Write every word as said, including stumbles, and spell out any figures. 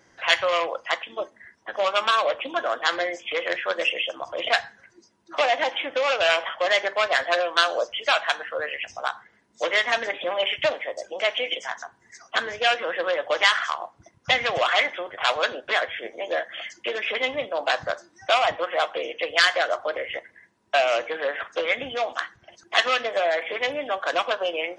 他说他听不，他跟我说妈，我听不懂他们学生说的是什么回事。后来他去多了，然后他回来就跟我讲，他说妈，我知道他们说的是什么了。我觉得他们的行为是正确的，应该支持他们。他们的要求是为了国家好，但是我还是阻止他。我说你不要去那个这个学生运动吧，早早晚都是要被镇压掉的，或者是呃，就是被人利用吧。他说那个学生运动可能会被人